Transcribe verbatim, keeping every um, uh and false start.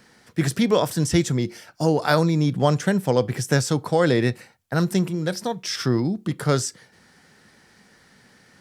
Because people often say to me, oh, I only need one trend follower because they're so correlated. And I'm thinking that's not true, because